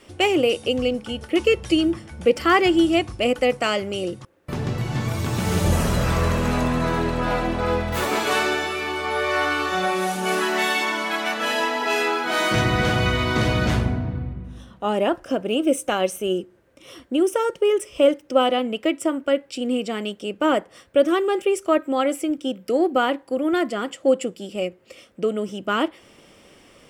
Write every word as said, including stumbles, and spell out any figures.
पहले इंग्लैंड की cricket team बिठा रही है बेहतर तालमेल। और अब खबरें विस्तार से। न्यू साउथ वेल्स हेल्थ द्वारा निकट संपर्क चिन्हे जाने के बाद प्रधानमंत्री स्कॉट मॉरिसन की दो बार कोरोना जांच हो चुकी है। दोनों ही बार